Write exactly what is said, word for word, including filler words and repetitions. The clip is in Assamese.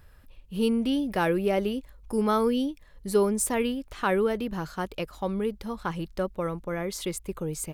হিন্দী, গাৰোয়ালী, কুমাওয়ি, জৌনছাৰী, থাৰু আদি ভাষাত এক সমৃদ্ধ সাহিত্য পৰম্পৰাৰ সৃষ্টি কৰিছে।